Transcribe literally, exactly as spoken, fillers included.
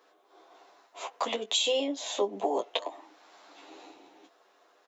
включи субботу